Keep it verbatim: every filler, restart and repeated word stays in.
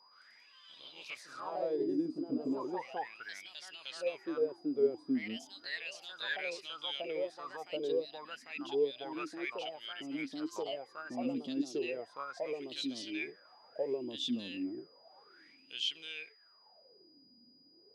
Şimdi